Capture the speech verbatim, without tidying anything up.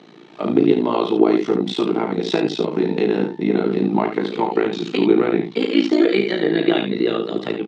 a million miles away from sort of having a sense of in, in a, you know, in my case, comprehensive school in Reading. Is there, and again, I'll, I'll take a